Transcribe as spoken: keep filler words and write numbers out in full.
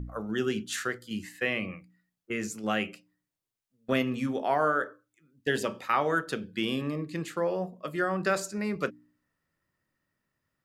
a really tricky thing is like when you are, there's a power to being in control of your own destiny, but